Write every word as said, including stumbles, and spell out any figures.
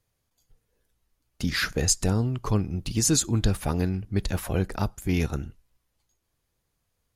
Die Schwestern konnten dieses Unterfangen mit Erfolg abwehren.